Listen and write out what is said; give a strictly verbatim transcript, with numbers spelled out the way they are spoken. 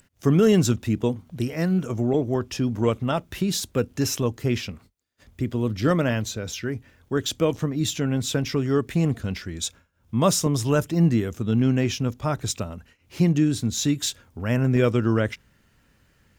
For millions of people, the end of World War Two brought not peace but dislocation. People of German ancestry were expelled from Eastern and Central European countries. Muslims left India for the new nation of Pakistan. Hindus and Sikhs ran in the other direction.